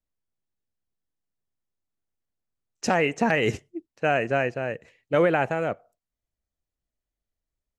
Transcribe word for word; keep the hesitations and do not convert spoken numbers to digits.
ใช่ใช่ใช่ใช่ใช่แล้วเวลาถ้าแบบ